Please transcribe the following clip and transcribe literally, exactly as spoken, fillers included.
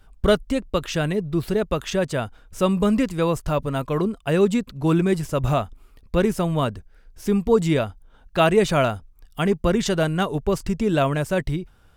प्रत्येक पक्षाने दुसऱ्या पक्षाच्या संबंधित व्यवस्थापनाकडून आयोजित गोलमेज सभा, परिसंवाद, सिम्पोजिया, कार्यशाळा आणि परिषदांना उपस्थिती लावण्यासाठी